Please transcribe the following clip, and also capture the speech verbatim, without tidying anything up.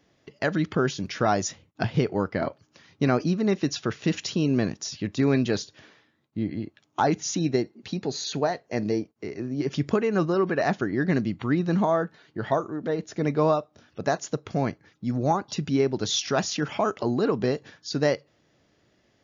every person tries a HIIT workout. You know, even if it's for fifteen minutes, you're doing just, you, I see that people sweat, and they, if you put in a little bit of effort, you're going to be breathing hard, your heart rate's going to go up, but that's the point. You want to be able to stress your heart a little bit so that